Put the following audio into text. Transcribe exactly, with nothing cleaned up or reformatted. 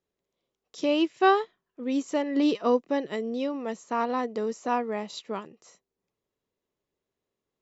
Keifer recently opened a new Masala Dosa Restaurant